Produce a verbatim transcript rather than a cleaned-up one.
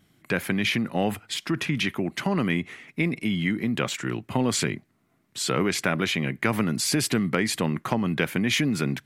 Definition of strategic autonomy in E U industrial policy. So, establishing a governance system based on common definitions and